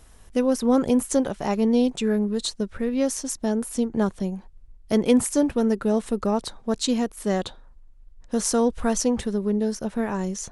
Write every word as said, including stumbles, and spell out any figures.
There was one instant of agony during which the previous suspense seemed nothing. An instant when the girl forgot what she had said, her soul pressing to the windows of her eyes.